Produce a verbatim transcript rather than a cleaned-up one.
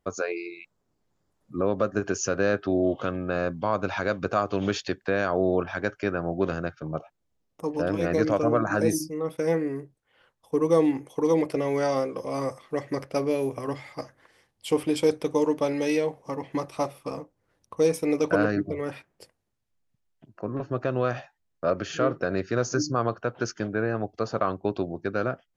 زي اللي هو بدلة السادات، وكان بعض الحاجات بتاعته، المشط بتاعه والحاجات كده موجودة هناك في المتحف. طب فاهم والله يعني دي جامد تعتبر أوي، الحديث. بحيث إن أنا فاهم خروجة خروجة متنوعة، اللي هو هروح مكتبة وهروح أشوف لي شوية تجارب علمية وهروح متحف. كويس إن ده كله في مكان ايوه، واحد. كله في مكان واحد. مم. فبالشرط يعني في ناس تسمع مكتبة اسكندرية مقتصرة عن كتب وكده، لا،